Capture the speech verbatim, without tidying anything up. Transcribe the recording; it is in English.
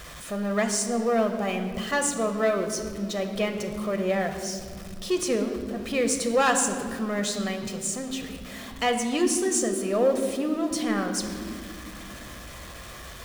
from the rest of the world by impassable roads and gigantic cordilleras. Quito appears to us of the commercial nineteenth century as useless as the old feudal towns